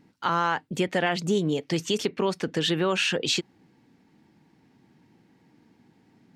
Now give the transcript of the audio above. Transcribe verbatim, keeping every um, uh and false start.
о деторождении. То есть если просто ты живешь...